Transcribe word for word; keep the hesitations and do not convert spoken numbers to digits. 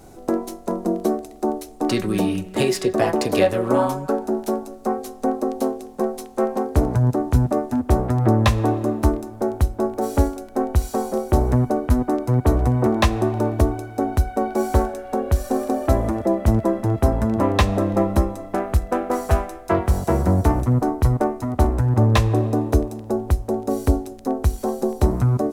Did we paste it back together wrong?